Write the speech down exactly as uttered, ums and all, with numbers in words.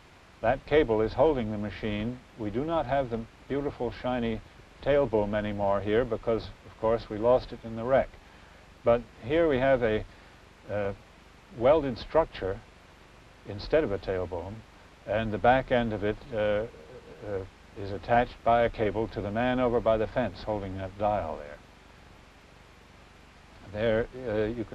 That cable is holding the machine. We do not have the beautiful shiny tail boom anymore here because, of course, we lost it in the wreck. But here we have a uh, welded structure instead of a tail boom, and the back end of it uh, uh, is attached by a cable to the man over by the fence holding that dial there. There uh, you can